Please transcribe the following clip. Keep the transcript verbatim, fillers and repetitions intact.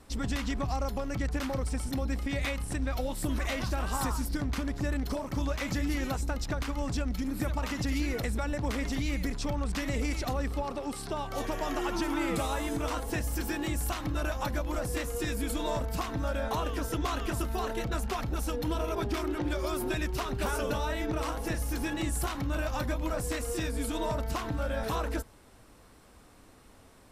Böceği gibi arabanı getir moruk, sessiz modifiye etsin ve olsun bir ejderha. Sessiz tüm tuniklerin korkulu eceli, lastan çıkan kıvılcım gündüz yapar geceyi. Ezberle bu heceyi, birçoğunuz gene hiç. Alay fuarda usta, otobanda acemi. Daim rahat sessizin insanları, aga bura sessiz yüzün ortamları. Arkası markası fark etmez bak nasıl, bunlar araba görünümlü özneli tankası. Her daim rahat sessizin insanları, aga bura sessiz yüzün ortamları. Arkası